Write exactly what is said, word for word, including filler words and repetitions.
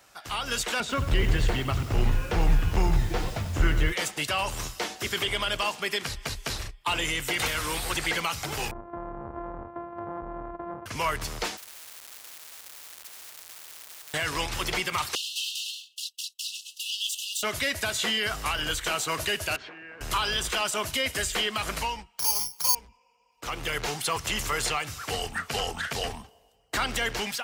Alles klar, so geht es. Wir machen Bum, Bum, Bum. Fühlt ihr es nicht auch? Ich bewege meinen Bauch mit dem... Alle hier, wir herum und die Biege macht Bum. Mord. Herum und die Biege macht... So geht das hier. Alles klar, so geht das hier. Alles klar, so geht es. Wir machen Bum, Bum, Bum. Kann der Bums auch tiefer sein? Bum, Bum, Bum. Kann der Bums...